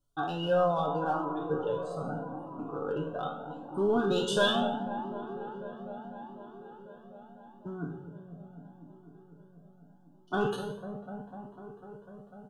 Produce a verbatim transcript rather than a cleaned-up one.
Eh, io ho adorato Michael Jackson, dico la verità. Tu invece? Mm. Ok.